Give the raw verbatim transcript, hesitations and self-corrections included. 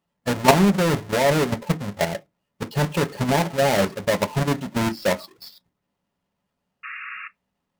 As long as there is water in the cooking pot, the temperature cannot rise above one hundred degrees Celsius.